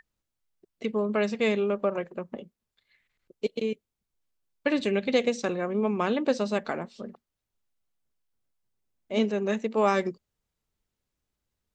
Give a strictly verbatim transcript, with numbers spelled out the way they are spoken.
Tipo, me parece que es lo correcto ahí. Y- pero yo no quería que salga. Mi mamá le empezó a sacar afuera. ¿Entendés? Tipo, ah,